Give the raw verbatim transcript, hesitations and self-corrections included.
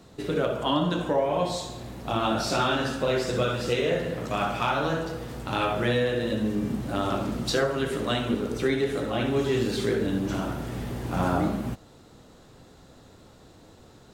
Put up on the cross, uh, a sign is placed above his head by Pilate. I uh, read in um, several different languages, three different languages. It's written in uh, um,